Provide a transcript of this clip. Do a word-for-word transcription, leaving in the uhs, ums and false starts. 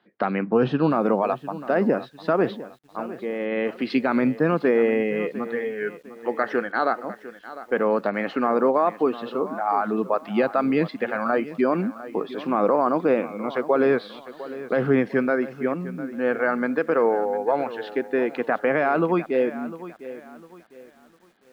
también puede ser una droga las pantallas, ¿sabes? Aunque físicamente no te, no te ocasione nada, ¿no? Pero también es una droga, pues eso, la ludopatía también, si te genera una adicción, pues es una droga, ¿no? Que no sé cuál es la definición de adicción eh, realmente, pero vamos, es que te, que te apegue a algo y que...